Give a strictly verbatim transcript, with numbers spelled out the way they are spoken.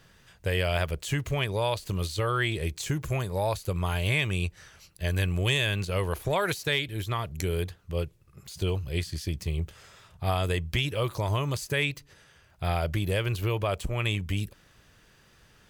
They uh, have a two-point loss to Missouri, a two-point loss to Miami, and then wins over Florida State, who's not good, but still A C C team. Uh, they beat Oklahoma State, uh, beat Evansville by twenty, beat